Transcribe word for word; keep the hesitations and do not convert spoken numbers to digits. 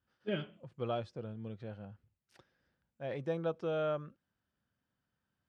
Ja. Of beluisteren, moet ik zeggen. Nee, ik denk dat... Uh,